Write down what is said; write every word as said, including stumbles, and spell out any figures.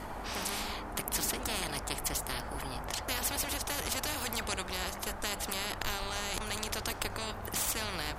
Tak co se děje na těch cestách uvnitř? Já si myslím, že, v té, že to je hodně podobné v té tmě, ale není to tak jako silné.